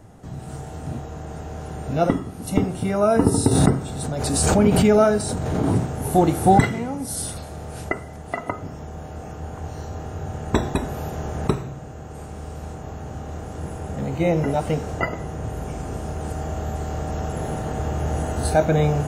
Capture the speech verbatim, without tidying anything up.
Another ten kilos, which just makes us twenty kilos, forty-four pounds. And again, nothing is happening.